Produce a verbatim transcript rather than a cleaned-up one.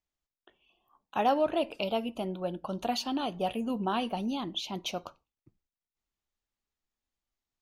Arau horrek eragiten duen kontraesana jarri du mahai gainean Santxok.